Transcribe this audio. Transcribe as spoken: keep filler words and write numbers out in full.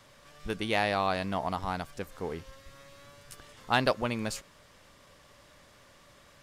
that the A I are not on a high enough difficulty. I end up winning this